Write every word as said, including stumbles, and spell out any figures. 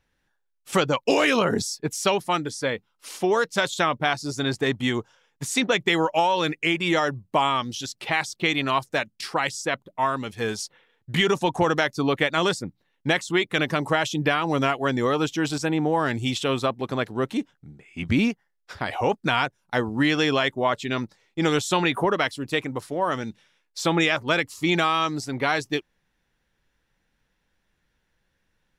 for the Oilers. It's so fun to say. Four touchdown passes in his debut. It seemed like they were all in eighty-yard bombs just cascading off that tricep arm of his. Beautiful quarterback to look at. Now, listen, next week, going to come crashing down. We're not wearing the Oilers jerseys anymore, and he shows up looking like a rookie? Maybe. I hope not. I really like watching him. You know, there's so many quarterbacks who were taken before him and so many athletic phenoms and guys that